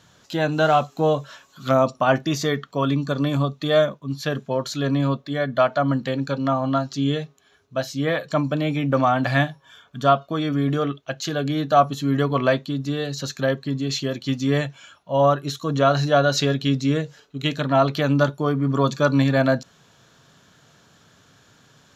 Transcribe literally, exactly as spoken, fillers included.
के अंदर आपको पार्टी से कॉलिंग करनी होती है, उनसे रिपोर्ट्स लेनी होती है, डाटा मेंटेन करना होना चाहिए। बस ये कंपनी की डिमांड है। जो आपको ये वीडियो अच्छी लगी तो आप इस वीडियो को लाइक कीजिए, सब्सक्राइब कीजिए, शेयर कीजिए और इसको ज़्यादा से ज़्यादा शेयर कीजिए, क्योंकि करनाल के अंदर कोई भी बेरोजगार नहीं रहना।